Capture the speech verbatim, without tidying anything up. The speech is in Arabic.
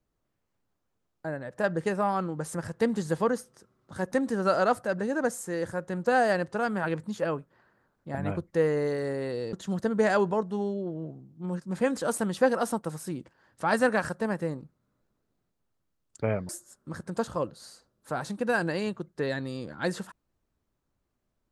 انا لعبتها قبل كده طبعا، بس ما ختمتش ذا فورست. ختمت ذا رافت قبل كده، بس ختمتها يعني بطريقه ما عجبتنيش قوي. يعني تمام. كنت كنتش مهتم بيها قوي برضو. م- ما فهمتش اصلا، مش فاكر اصلا التفاصيل. فعايز ارجع اختمها تاني. فاهم. بس ما ختمتهاش خالص، فعشان كده انا ايه كنت يعني عايز اشوف